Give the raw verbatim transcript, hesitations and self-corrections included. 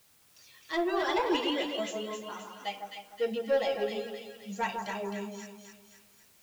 I don't know, I like reading like personal stuff, like when people like really write diaries.